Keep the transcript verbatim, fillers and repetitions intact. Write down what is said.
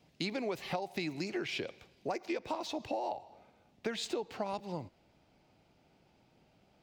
Even with healthy leadership, like the Apostle Paul, there's still problem.